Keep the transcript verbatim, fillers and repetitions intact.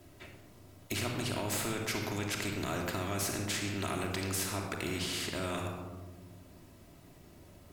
Ich habe mich auch für Djokovic gegen Alcaraz entschieden, allerdings habe ich äh,